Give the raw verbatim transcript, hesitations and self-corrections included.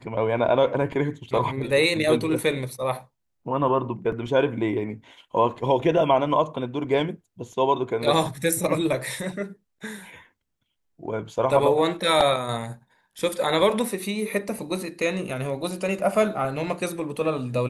رخم قوي. انا انا انا كرهته بصراحه في في مضايقني قوي الفيلم طول ده. الفيلم بصراحه. وانا برضو بجد مش عارف ليه يعني. هو هو كده معناه انه اتقن الدور جامد، بس هو برضو كان اه رخم. كنت لسه اقول لك. وبصراحه طب هو بقى. انت شفت، انا برضو في في حته في الجزء الثاني، يعني هو الجزء الثاني اتقفل على ان هم كسبوا البطوله